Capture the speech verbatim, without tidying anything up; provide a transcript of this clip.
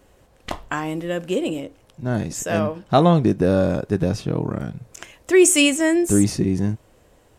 I ended up getting it. Nice. So and how long did the did that show run? Three seasons. Three seasons.